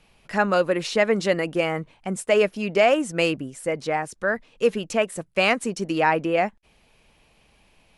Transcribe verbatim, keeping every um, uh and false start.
"Come over to Scheveningen again and stay a few days, maybe," said Jasper, "if he takes a fancy to the idea."